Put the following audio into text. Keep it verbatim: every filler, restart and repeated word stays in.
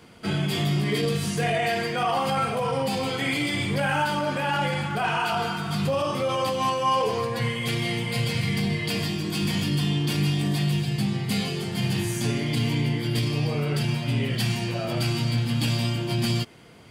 We'll stand on holy ground, I bow for glory. Saving work is done.